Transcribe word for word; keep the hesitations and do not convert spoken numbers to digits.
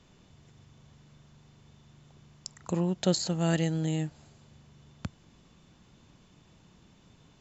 круто сваренные